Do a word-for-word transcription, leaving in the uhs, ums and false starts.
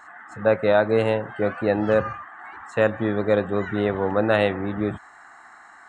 सदा के आगे हैं, क्योंकि अंदर सेल्फी वगैरह जो भी है वो मना है। वीडियो